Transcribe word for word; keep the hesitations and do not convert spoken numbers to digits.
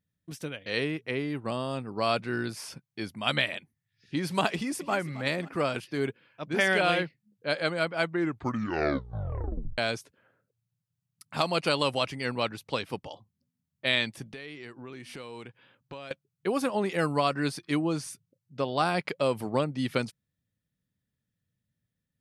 today. Aaron Rodgers is my man. He's my he's, he's my man crush, dude. Apparently, this guy. I, I mean, I, I made it pretty fast. How much I love watching Aaron Rodgers play football, and today it really showed. But it wasn't only Aaron Rodgers; it was the lack of run defense